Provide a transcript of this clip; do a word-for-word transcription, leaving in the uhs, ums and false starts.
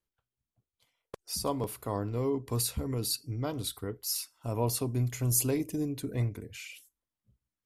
Some of Carnot's posthumous manuscripts have also been translated into English.